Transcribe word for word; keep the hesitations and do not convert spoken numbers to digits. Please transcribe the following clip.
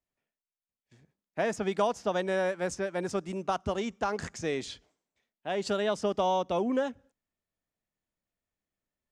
Hey, so wie geht es da, wenn du, wenn du so deinen Batterietank siehst? Hey, ist er eher so da, da unten?